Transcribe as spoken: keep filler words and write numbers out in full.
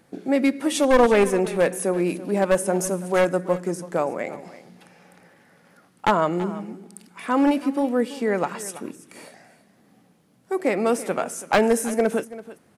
maybe push a little ways into it so we, we have a sense of where the book is going. Um, how many people were here last week? Okay, most of us. And this is going to put